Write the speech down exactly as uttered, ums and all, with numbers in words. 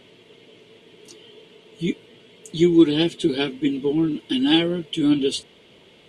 You, you would have to have been born an Arab to understand.